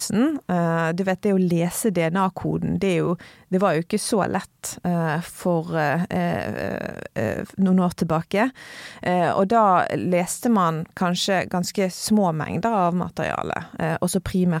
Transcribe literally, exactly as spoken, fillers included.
Watson. Uh, du vet, det å lese D N A-koden, det, er jo, det var jo ikke så lett uh, for uh, uh, noen år tilbake. Uh, og da leste man kanskje ganske små mengder av materiale, uh, også primært